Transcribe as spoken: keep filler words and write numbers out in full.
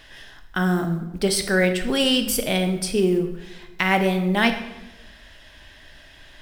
um, discourage weeds and to add in nitrogen.